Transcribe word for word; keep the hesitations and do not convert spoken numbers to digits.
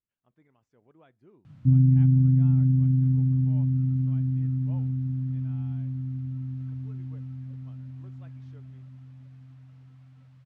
I'm thinking to myself, what do I do? Do I tackle the guy or do I just go for the ball? So I did both, and I completely whipped the punter. Looks like he shook me.